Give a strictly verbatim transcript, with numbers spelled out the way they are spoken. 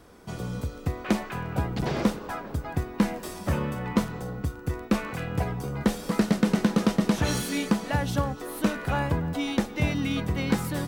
Je suis l'agent secret qui délite et se